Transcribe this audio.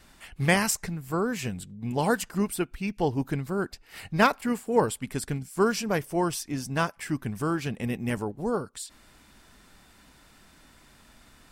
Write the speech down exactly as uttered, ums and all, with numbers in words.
Mass conversions, large groups of people who convert, not through force, because conversion by force is not true conversion and it never works.